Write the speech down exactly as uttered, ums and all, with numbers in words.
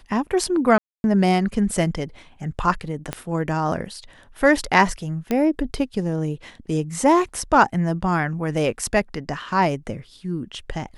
After some grumbling, the man consented and pocketed the four dollars, first asking very particularly the exact spot in the barn where they expected to hide their huge pet.